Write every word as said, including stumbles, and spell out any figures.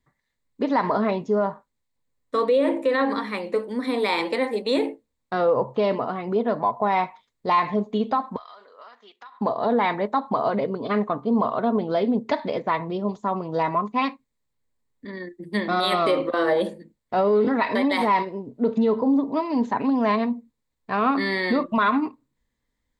Biết làm mỡ hành chưa? Tôi biết cái đó, mỡ hành tôi cũng hay làm, cái đó thì biết. Ừ, ok, mỡ hành biết rồi, bỏ qua. Làm thêm tí tóp mỡ nữa, thì tóp mỡ làm lấy tóp mỡ để mình ăn, còn cái mỡ đó mình lấy mình cất để dành đi, hôm sau mình làm món khác. Ừ. Nghe tuyệt Ờ. vời. Ừ, nó Vậy rảnh là làm được nhiều công dụng lắm, mình sẵn mình làm. Đó, nước ừ. mắm.